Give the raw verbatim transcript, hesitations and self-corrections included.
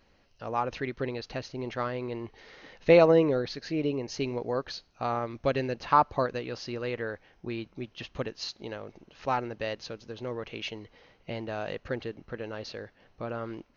A lot of three D printing is testing and trying and failing or succeeding and seeing what works. Um, but in the top part that you'll see later, we, we just put it, you know, flat on the bed, so it's, there's no rotation, and uh, it printed printed nicer. But um,